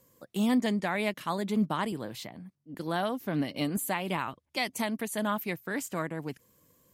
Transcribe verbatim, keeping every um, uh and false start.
And Undaria Collagen Body Lotion. Glow from the inside out. Get ten percent off your first order with